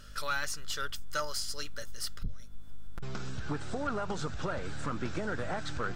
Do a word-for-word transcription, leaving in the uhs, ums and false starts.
class in church fell asleep at this point. With four levels of play, from beginner to expert,